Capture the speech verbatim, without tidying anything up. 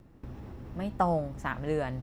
ไม่ตรงสามเดือน